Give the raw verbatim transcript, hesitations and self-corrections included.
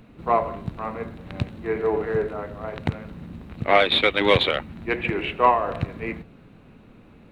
profit from it and get it over here at Doc Right soon. I certainly will, sir. Get you a star if you need